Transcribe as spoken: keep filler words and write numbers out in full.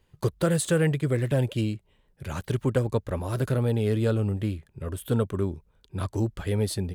కొత్త రెస్టారెంట్కి వెళ్ళటానికి రాత్రిపూట ఒక ప్రమాదకరమైన ఏరియాలో నుండి నడుస్తున్నప్పుడు నాకు భయమేసింది.